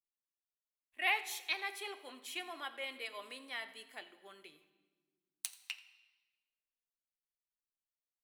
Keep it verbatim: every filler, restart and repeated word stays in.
Rech en achiel kuom chiemo ma bende omi nyadhi Kaluondi.